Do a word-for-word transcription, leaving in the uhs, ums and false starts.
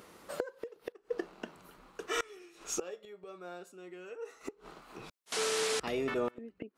Psych, you bum ass nigga. How you doing?